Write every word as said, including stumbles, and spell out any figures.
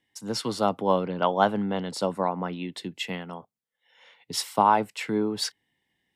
So this was uploaded eleven minutes over on my YouTube channel. Is five true